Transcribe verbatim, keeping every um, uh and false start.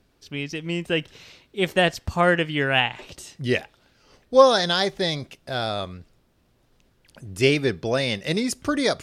means. It means like if that's part of your act. Yeah. Well, and I think um, David Blaine, and he's pretty up